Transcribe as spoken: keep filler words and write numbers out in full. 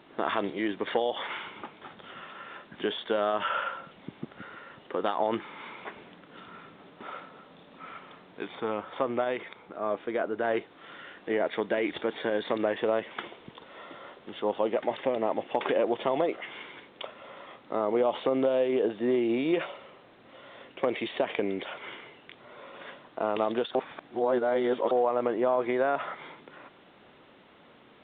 that I hadn't used before. Just uh, put that on. It's uh, Sunday, I forget the day, the actual date, but uh, it's Sunday today. I'm sure if I get my phone out of my pocket it will tell me. Uh, we are Sunday the twenty-second. And I'm just, boy, there he is, all element Yagi there.